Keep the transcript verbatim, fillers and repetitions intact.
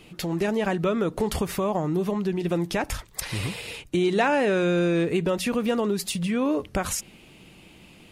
ton dernier album Contrefort en novembre deux mille vingt-quatre. Mmh. Et là, euh, eh ben, tu reviens dans nos studios parce